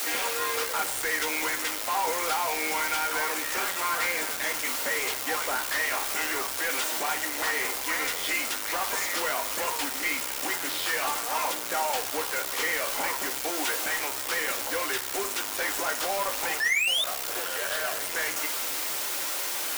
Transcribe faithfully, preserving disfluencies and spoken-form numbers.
I say them women fall out when I let them touch my hands, acting bad. Yes, I am in your feelings. Why you mad? Get a G, drop a square, fuck with me, we can share. Oh, dog, what the hell? Make your booty, ain't no fair. Yo, that pussy tastes like water. Make it, stank it.